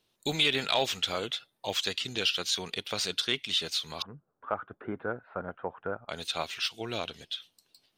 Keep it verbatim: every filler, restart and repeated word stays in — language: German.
Um ihr den Aufenthalt auf der Kinderstation etwas erträglicher zu machen, brachte Peter seiner Tochter eine Tafel Schokolade mit.